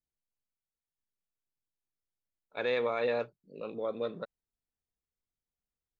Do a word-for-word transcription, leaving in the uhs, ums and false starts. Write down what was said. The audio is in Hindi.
अरे वाह यार, बहुत बहुत